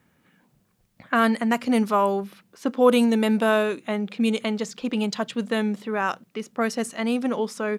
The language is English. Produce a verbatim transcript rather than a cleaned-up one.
Um, and that can involve supporting the member and community and just keeping in touch with them throughout this process, and even also